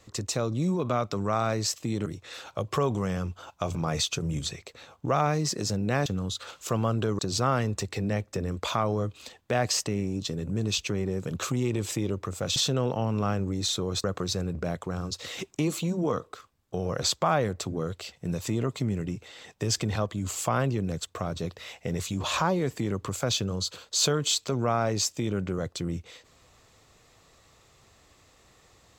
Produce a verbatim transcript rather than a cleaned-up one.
to tell you about the Rise Theatery, a program of Maestro Music. Rise is a nationals from under designed to connect and empower backstage and administrative and creative theater professional online resource represented backgrounds. If you work or aspire to work in the theater community, this can help you find your next project. And if you hire theater professionals, search the Rise Theater Directory